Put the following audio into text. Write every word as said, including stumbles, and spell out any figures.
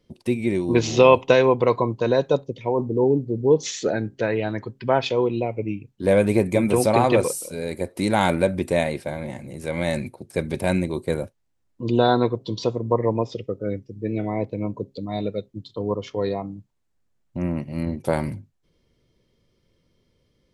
وبتجري و... بالظبط، ايوه، برقم ثلاثة بتتحول بلول. بص انت يعني كنت بعشق أوي اللعبة دي. اللعبة دي كانت جامدة انت ممكن الصراحة، بس تبقى. آه، كانت تقيلة على اللاب بتاعي، فاهم يعني، زمان كنت كانت بتهنج وكده. لا انا كنت مسافر بره مصر، فكانت الدنيا معايا تمام، كنت معايا لابات متطورة شوية عنه. امم فاهم.